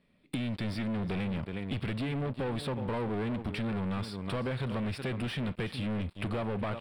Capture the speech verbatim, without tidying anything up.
и интензивни отделения. И преди е имало по-висок брой обявени починали у нас. Това бяха дванайсет души на пети юни. Тогава обаче